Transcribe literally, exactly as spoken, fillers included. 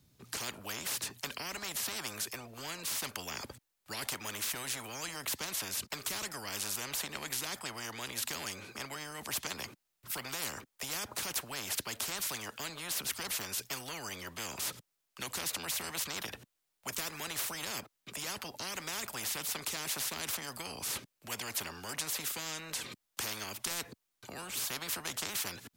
Cut waste and automate savings in one simple app. Rocket Money shows you all your expenses and categorizes them so you know exactly where your money's going and where you're overspending. From there, the app cuts waste by canceling your unused subscriptions and lowering your bills. No customer service needed. With that money freed up, the app will automatically set some cash aside for your goals. Whether it's an emergency fund, paying off debt, or saving for vacation,